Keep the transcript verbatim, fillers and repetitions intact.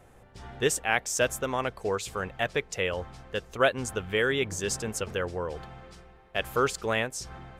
This act sets them on a course for an epic tale that threatens the very existence of their world. At first glance,